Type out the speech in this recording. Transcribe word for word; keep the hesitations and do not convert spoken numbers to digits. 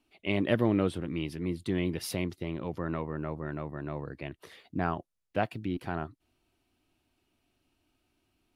And everyone knows what it means. It means doing the same thing over and over and over and over and over again. Now, that could be kind of